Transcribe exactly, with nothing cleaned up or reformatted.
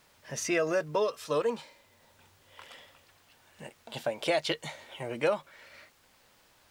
I see a lead bullet floating. If I can catch it, here we go.